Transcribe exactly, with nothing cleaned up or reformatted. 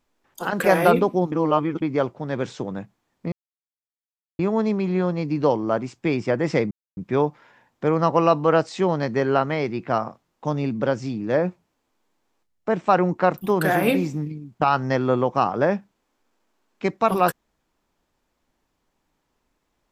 anche Ok. andando contro la virtù di alcune persone. Milioni e milioni di dollari spesi, ad esempio, per una collaborazione dell'America con il Brasile per fare un Ok. cartone sul Disney Channel locale che Ok. parlasse